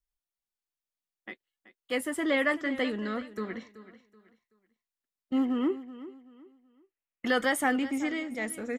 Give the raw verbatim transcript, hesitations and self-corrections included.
Que se celebra el treinta y uno de octubre. Ujú. Y las otras tan difíciles, ya eso se